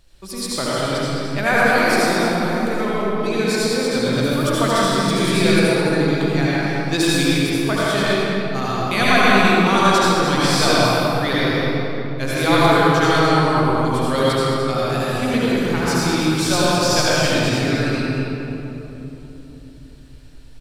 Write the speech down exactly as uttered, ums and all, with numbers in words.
These questions, and as I said, I'm going to lead us to them. And the first question we do see that we're going to be looking at this week is the question, uh, am I being honest with myself, really? As the author of John Orr wrote, uh, that human capacity for self-deception is inherent.